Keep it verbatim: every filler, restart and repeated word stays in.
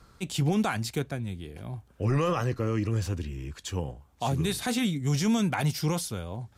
기본도 안 지켰다는 얘기예요. 얼마나 많을까요? 이런 회사들이. 그렇죠. 아, 근데 사실 요즘은 많이 줄었어요.